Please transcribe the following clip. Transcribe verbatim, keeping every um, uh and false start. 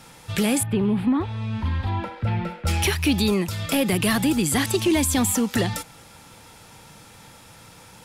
Plaisent des mouvements? Curcudine aide à garder des articulations souples.